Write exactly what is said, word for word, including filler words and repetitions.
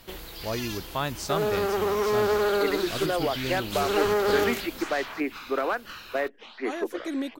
While you would find some dancing on Sunday, others would be in the woods. I forget me